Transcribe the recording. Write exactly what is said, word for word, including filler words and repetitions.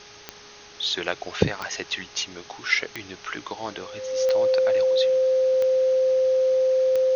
Cela confère à cette ultime couche une plus grande résistance à l'érosion.